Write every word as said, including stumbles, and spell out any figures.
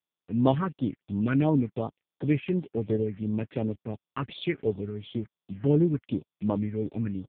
ꯃꯍꯥꯛꯀꯤ ꯃꯅꯥꯎꯅꯨꯄꯥ ꯀ꯭ꯔꯤꯁꯟ ꯑꯣꯕꯦꯔꯣꯏꯒꯤ ꯃꯆꯥꯅꯨꯄꯥ ꯑꯛꯁꯦ ꯑꯣꯕꯦꯔꯣꯏꯁꯨ ꯕꯣꯂꯤꯋꯨꯗꯀꯤ ꯃꯃꯤꯔꯣꯏ ꯑꯃꯅꯤ꯫